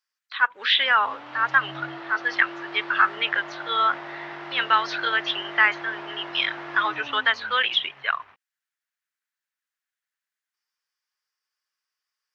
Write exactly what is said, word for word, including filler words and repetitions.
他不是要搭帐篷，他是想直接把他们那个车面包车停在森林里面，然后就说在车里睡觉。